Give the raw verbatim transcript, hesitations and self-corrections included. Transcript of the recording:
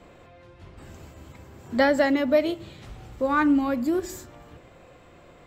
Does anybody want more juice?